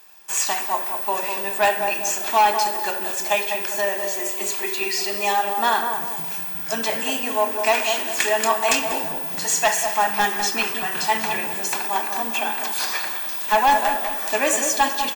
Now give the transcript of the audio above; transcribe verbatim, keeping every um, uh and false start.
step-up proportion of red meat supplied to the government's catering services is produced in the Isle of Man. Under E U obligations, we are not able to specify Manx meat when tendering for supply contracts. However, there is a statute